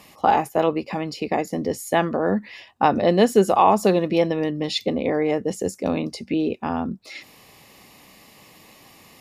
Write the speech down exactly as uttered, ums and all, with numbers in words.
class that'll be coming to you guys in December. Um, and this is also going to be in the Mid-Michigan area. This is going to be um,